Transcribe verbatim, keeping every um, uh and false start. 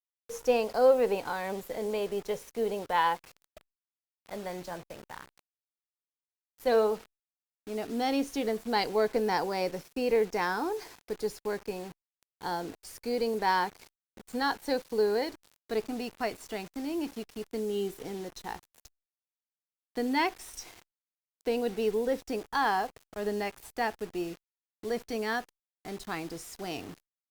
staying over the arms and maybe just scooting back and then jumping back. So, you know, many students might work in that way. The feet are down, but just working, um, scooting back. It's not so fluid, but it can be quite strengthening if you keep the knees in the chest. The next thing would be lifting up, or the next step would be lifting up and trying to swing.